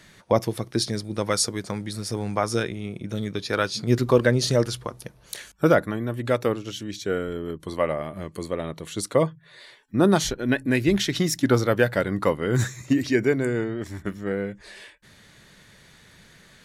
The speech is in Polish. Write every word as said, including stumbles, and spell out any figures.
łatwo faktycznie zbudować sobie tą biznesową bazę i, i do niej docierać nie tylko organicznie, ale też płatnie. No tak, no i nawigator rzeczywiście pozwala, pozwala na to wszystko. No nasz na, największy chiński rozrabiaka rynkowy, jedyny w,